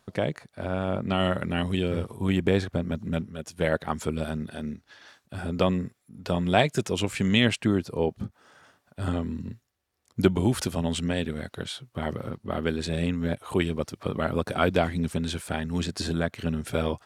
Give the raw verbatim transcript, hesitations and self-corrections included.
kijk uh, naar, naar hoe, je, hoe je bezig bent met, met, met werk aanvullen. En, en uh, dan, dan lijkt het alsof je meer stuurt op um, de behoeften van onze medewerkers. Waar, we, waar willen ze heen groeien? Wat, waar, welke uitdagingen vinden ze fijn? Hoe zitten ze lekker in hun vel?